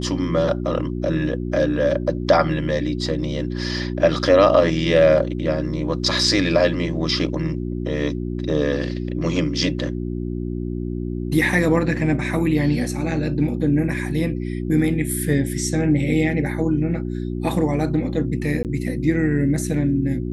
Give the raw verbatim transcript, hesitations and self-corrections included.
ثم الدعم المالي ثانيا. القراءة هي يعني والتحصيل العلمي هو شيء مهم جدا. دي حاجة برضك أنا بحاول يعني أسعى لها على قد ما أقدر، إن أنا حاليا بما إني في في السنة النهائية يعني بحاول إن أنا أخرج على قد ما أقدر بتقدير مثلا